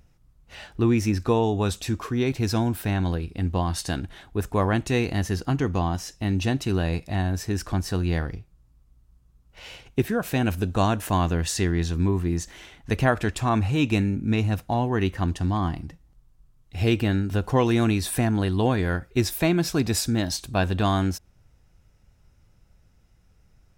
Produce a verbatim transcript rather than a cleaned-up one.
Luisi's goal was to create his own family in Boston, with Guarente as his underboss and Gentile as his consigliere. If you're a fan of the Godfather series of movies, the character Tom Hagen may have already come to mind. Hagen, the Corleone's family lawyer, is famously dismissed by the Dons